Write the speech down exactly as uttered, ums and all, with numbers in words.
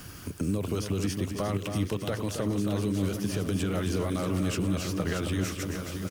Northwest Logistic Park i pod taką samą nazwą inwestycja będzie realizowana również u nas w Stargardzie już w przyszłości.